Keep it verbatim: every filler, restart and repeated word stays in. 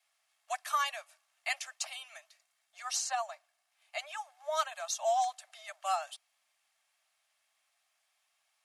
what kind of entertainment you're selling. And you wanted us all to be abuzz.